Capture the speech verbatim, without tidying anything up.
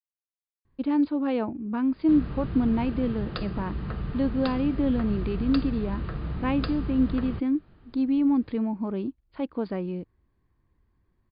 बिधान सभायाव बांसिन भट मोननाय दोलो एबा लोगोआरि दोलोनि दैदेनगिरिया रायजो बेंगिरिजों गिबि मन्थ्रि महरै सायख'जायो।